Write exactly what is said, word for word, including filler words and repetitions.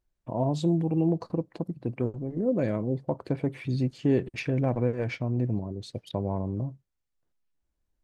Ağzım burnumu kırıp tabii ki de dövülmüyor da yani ufak tefek fiziki şeyler de yaşandıydı maalesef zamanında.